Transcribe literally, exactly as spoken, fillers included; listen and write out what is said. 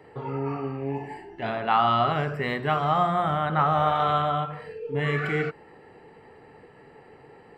टला से जाना मैं कि